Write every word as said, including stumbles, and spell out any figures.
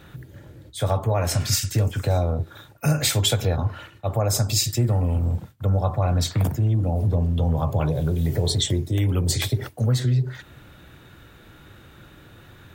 ce rapport à la simplicité, en tout cas, euh, il faut que ce soit clair, hein, rapport à la simplicité dans, le, dans mon rapport à la masculinité ou dans, dans, dans le rapport à l'hétérosexualité ou l'homosexualité. Vous comprenez ce que je veux dire ?